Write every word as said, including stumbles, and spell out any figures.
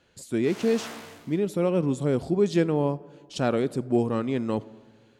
بیست و یکش میریم سراغ روزهای خوب جنوا، شرایط بحرانی ناپ